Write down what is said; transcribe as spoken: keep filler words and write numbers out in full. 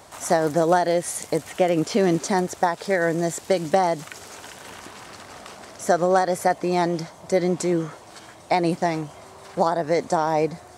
So the lettuce, it's getting too intense back here in this big bed. So the lettuce at the end didn't do anything. A lot of it died.